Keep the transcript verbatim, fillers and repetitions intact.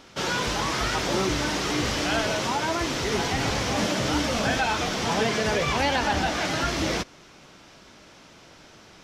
Boleh, boleh.